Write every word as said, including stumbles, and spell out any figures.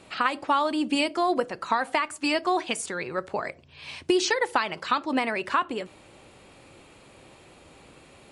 High-quality vehicle with a Carfax Vehicle History Report. Be sure to find a complimentary copy of